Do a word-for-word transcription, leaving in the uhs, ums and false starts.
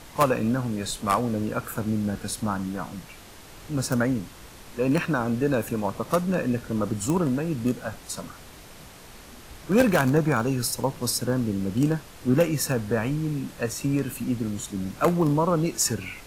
قال إنهم يسمعونني أكثر مما تسمعني يا عمر. هم سامعين، لأن إحنا عندنا في معتقدنا إنك لما بتزور الميت بيبقى سمع. ويرجع النبي عليه الصلاة والسلام للمدينة ويلاقي سبعين أسير في إيد المسلمين. أول مرة نأسر